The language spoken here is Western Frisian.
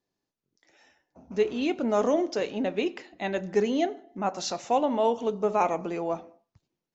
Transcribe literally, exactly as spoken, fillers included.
De iepene rûmte yn 'e wyk en it grien moatte safolle mooglik bewarre bliuwe.